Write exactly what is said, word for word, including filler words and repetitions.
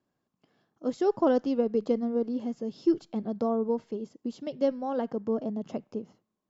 a show quality rabbit generally has a huge and adorable face which make them more likeable and attractive